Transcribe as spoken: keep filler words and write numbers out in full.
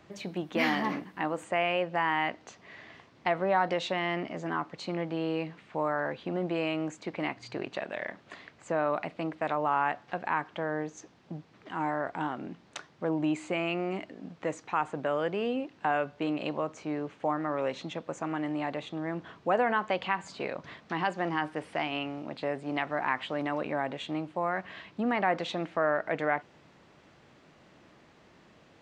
To begin, I will say that every audition is an opportunity for human beings to connect to each other. So I think that a lot of actors are um, releasing this possibility of being able to form a relationship with someone in the audition room, whether or not they cast you. My husband has this saying, which is, you never actually know what you're auditioning for. You might audition for a director